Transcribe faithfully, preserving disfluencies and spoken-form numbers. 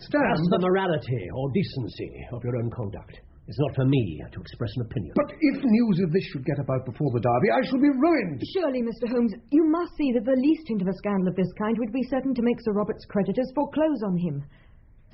Stand. As the morality or decency of your own conduct. It's not for me to express an opinion. But if news of this should get about before the Derby, I shall be ruined. Surely, Mister Holmes, you must see that the least hint of a scandal of this kind would be certain to make Sir Robert's creditors foreclose on him.